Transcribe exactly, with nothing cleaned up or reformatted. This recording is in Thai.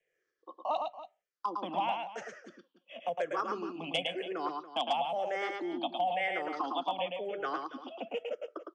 เอาเป็นว่าเอาเป็นว่ามึงมึงได้ขึ้นเนาะแต่ว่าพ่อแม่กูกับพ่อแม่น้องเขาก็ต้องได้พูดเนาะ